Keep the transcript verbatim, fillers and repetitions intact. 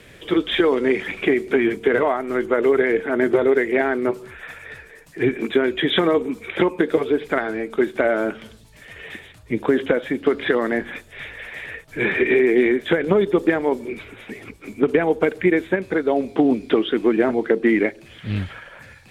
Istruzioni che però hanno il valore, hanno il valore che hanno. Cioè, ci sono troppe cose strane in questa, in questa situazione. Eh, cioè noi dobbiamo, dobbiamo partire sempre da un punto se vogliamo capire. Mm.